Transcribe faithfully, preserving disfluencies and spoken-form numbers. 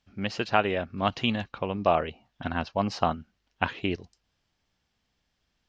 Miss Italia Martina Colombari and has one son, Achille.